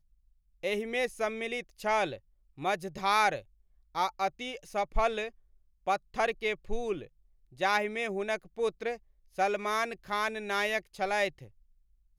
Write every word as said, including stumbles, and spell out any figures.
एहिमे सम्मिलित छल मझधार आ अति सफल पत्थर के फूल, जाहिमे हुनक पुत्र सलमान खान नायक छलथि।